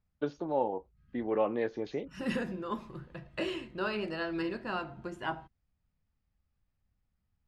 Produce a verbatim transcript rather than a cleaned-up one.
Es como tiburones y así. No, no, en general, me imagino que va, pues a